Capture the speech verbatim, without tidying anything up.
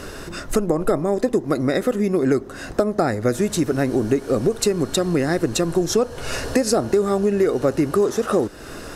Phân bón Cà Mau tiếp tục mạnh mẽ phát huy nội lực, tăng tải và duy trì vận hành ổn định ở mức trên một trăm mười hai phần trăm công suất, tiết giảm tiêu hao nguyên liệu và tìm cơ hội xuất khẩu.